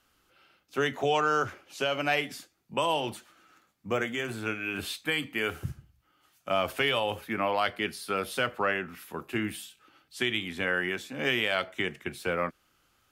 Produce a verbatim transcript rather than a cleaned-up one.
three quarter, seven eighths bolts, but it gives it a distinctive uh, feel, you know, like it's uh, separated for two seating areas. Yeah, a kid could sit on.